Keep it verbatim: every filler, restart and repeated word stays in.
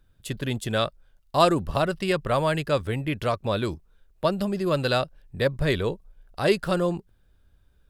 చిత్రించిన ఆరు భారతీయ ప్రామాణిక వెండి డ్రాక్మాలు పంతొమ్మిది వందల డబ్బైలో ఐ ఖనౌమ్